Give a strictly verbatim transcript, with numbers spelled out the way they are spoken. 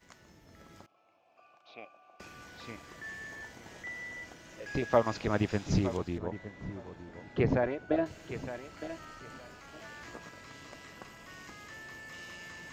Sì, sì. Eh sì, fa uno schema difensivo, tipo. Difensivo, tipo. Che sarebbe? Che sarebbe?